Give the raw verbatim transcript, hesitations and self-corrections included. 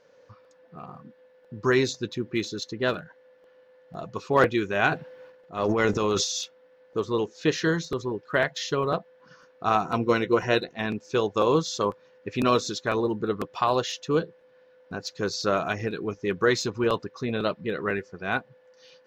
um, braze the two pieces together. Uh, before I do that, uh, where those those little fissures, those little cracks showed up, uh, I'm going to go ahead and fill those. So if you notice, it's got a little bit of a polish to it. That's because uh, I hit it with the abrasive wheel to clean it up, get it ready for that.